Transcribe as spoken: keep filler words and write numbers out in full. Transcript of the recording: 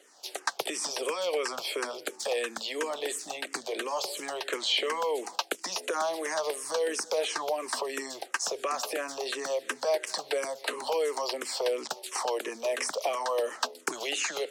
This is Roy Rosenfeld, and you are listening to the Lost Miracles Show. This time we have a very special one for you. Sebastian Leger, back to back, Roy Rosenfeld for the next hour. We wish you a